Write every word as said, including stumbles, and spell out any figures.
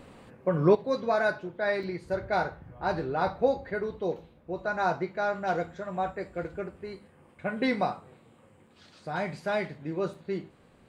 પણ લોકો દ્વારા ચૂંટાયેલી સરકાર આજ લાખો ખેડૂતો પોતાના અધિકારના રક્ષણ માટે કડકડતી ઠંડીમાં સાઠ સાઠ દિવસથી